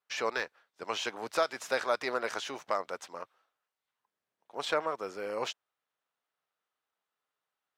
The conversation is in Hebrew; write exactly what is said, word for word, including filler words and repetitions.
שונה. זה משהו שקבוצה תצטרך להתאים אליך שוב פעם את עצמה. כמו שאמרת, זה או